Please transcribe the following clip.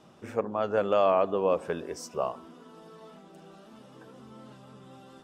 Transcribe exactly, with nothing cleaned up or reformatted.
फरमाते ला अदवा फिल इस्लाम,